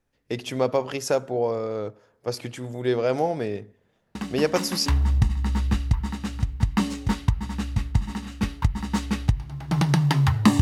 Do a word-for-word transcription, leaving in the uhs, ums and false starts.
et que tu m'as pas pris ça pour euh, parce que tu voulais vraiment, mais mais il y a pas de souci.